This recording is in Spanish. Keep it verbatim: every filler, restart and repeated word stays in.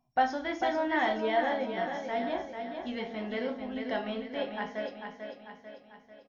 Pasó de ser una aliada de Nadsaja y defenderlo públicamente a ser